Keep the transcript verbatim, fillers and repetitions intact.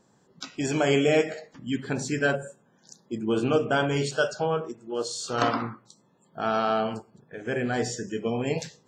is my leg. You can see that it was not damaged at all. It was um, uh, a very nice deboning.